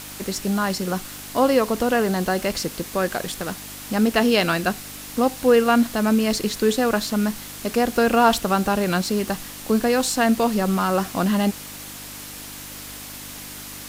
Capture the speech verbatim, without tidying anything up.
tietysti naisilla, oli joko todellinen tai keksitty poikaystävä. Ja mitä hienointa, loppuillan tämä mies istui seurassamme ja kertoi raastavan tarinan siitä, kuinka jossain Pohjanmaalla on hänen